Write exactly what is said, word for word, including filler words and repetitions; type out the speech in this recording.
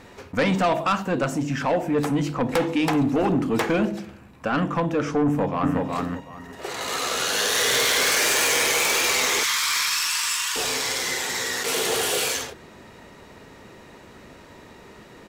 Wenn ich darauf achte, dass ich die Schaufel jetzt nicht komplett gegen den Boden drücke, dann kommt er schon voran. voran.